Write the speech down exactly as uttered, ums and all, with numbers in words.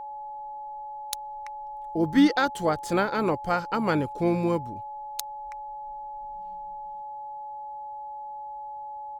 Obi ato atena anɔpa ama ne kɔn mu abu.